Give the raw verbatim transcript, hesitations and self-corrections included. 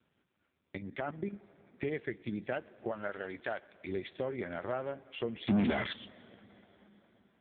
En canvi, té efectivitat quan la realitat i la història narrada són similars.